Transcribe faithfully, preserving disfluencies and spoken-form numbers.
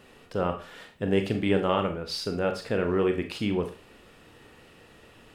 uh, and they can be anonymous, and that's kind of really the key with